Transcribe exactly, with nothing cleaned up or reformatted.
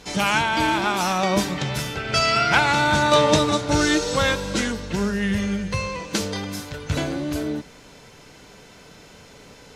Time. I wanna breathe when you breathe.